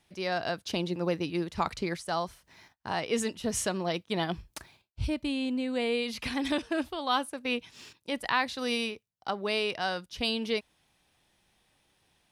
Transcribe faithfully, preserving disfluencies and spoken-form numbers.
idea of changing the way that you talk to yourself uh, isn't just some like, you know, hippie new age kind of philosophy. It's actually a way of changing